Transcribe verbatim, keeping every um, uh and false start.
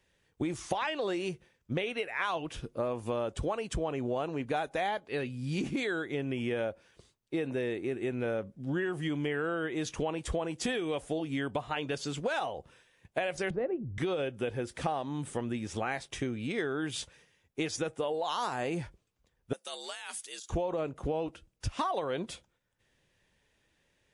We've finally made it out of uh, twenty twenty-one. We've got that a year in the uh, in the in, in the rearview mirror. Is twenty twenty-two, a full year behind us as well. And if there's any good that has come from these last two years, it's that the lie that the left is quote unquote tolerant